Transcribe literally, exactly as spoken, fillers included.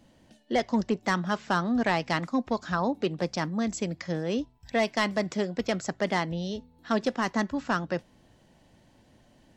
และคงติดตามรับฟังรายการของพวกเขาเป็นประจำเหมือนเช่นเคยรายการบันเทิงประจำสัปดาห์นี้เฮาจะพาท่านผู้ฟังไป